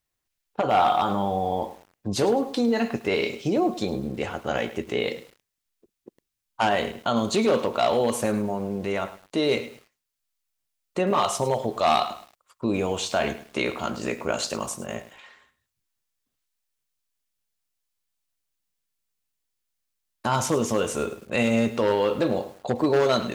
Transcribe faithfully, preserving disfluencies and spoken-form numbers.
ただ、あの、常勤じゃなくて、非常勤で働いてて、はい。あの、授業とかを専門でやって、で、まあ、その他、副業したりっていう感じで暮らしてますね。あ、そうです、そうです。えっと、でも、国語なんで